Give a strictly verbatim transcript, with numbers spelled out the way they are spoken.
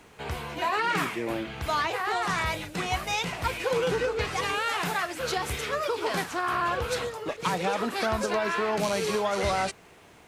Yeah. What are you doing? Rifle and women. That's what I was just telling him. Look, I haven't found the right girl. When I do, I will ask.